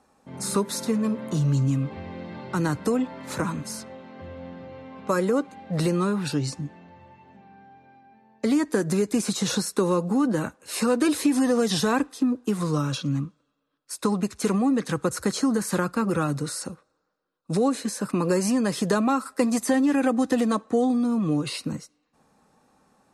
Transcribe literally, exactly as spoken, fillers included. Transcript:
Собственным именем. Анатоль Франц. Полет длиной в жизнь. Лето две тысячи шестого года в Филадельфии выдалось жарким и влажным. Столбик термометра подскочил до сорока градусов. В офисах, магазинах и домах кондиционеры работали на полную мощность.